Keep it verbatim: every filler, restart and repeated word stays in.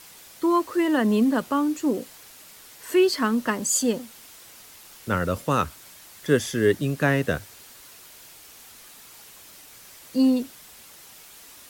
多亏了您的帮助，非常感谢。哪儿的话，这是应该的。一，